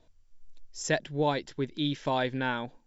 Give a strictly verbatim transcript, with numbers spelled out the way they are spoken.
Set white with e five now.